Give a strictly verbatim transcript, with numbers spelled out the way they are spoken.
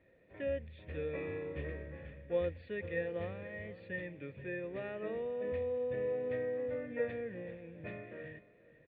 stood still. Once again I seem to feel that old yearning